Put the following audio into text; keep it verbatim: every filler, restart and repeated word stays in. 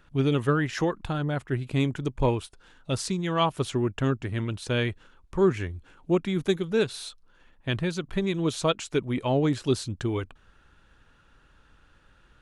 Within a very short time after he came to the post, a senior officer would turn to him and say, "Pershing, what do you think of this?" And his opinion was such that we always listened to it.